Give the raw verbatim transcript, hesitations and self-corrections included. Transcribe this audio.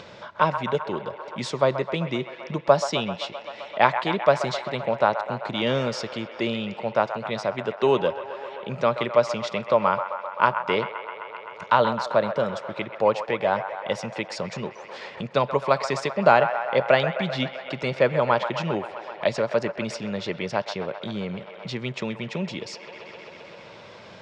a vida toda. Isso vai depender do paciente. É aquele paciente que tem contato com criança, que tem contato com criança a vida toda, então aquele paciente tem que tomar até além dos quarenta anos, porque ele pode pegar essa infecção de novo. Então a profilaxia secundária é para impedir que tenha febre reumática de novo. Aí você vai fazer penicilina G benzativa I M de vinte e um em vinte e um dias.